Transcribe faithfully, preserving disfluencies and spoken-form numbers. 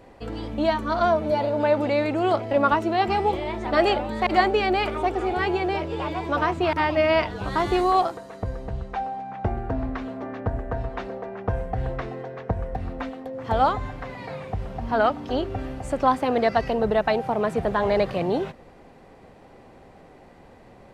Iya, heeh, nyari rumah Ibu Dewi dulu. Terima kasih banyak ya, Bu. Nanti saya ganti ya, Nek. Saya kesini lagi ya, Nek. Makasih ya, Nek. Makasih, Bu. Halo? Halo, Ki. Setelah saya mendapatkan beberapa informasi tentang Nenek Kenny,